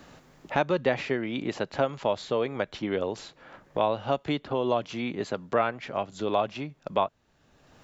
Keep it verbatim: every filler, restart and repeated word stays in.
Haberdashery is a term for sewing materials, while herpetology is a branch of zoology about